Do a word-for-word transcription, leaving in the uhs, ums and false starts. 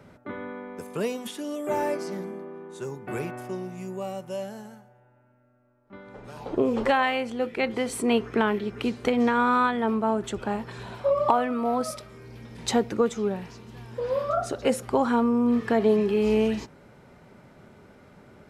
The flames still rising, so grateful you are there. Guys, look at this snake plant. ये कितना लंबा हो चुका है, ऑलमोस्ट छत को छू रहा है. सो so, इसको हम करेंगे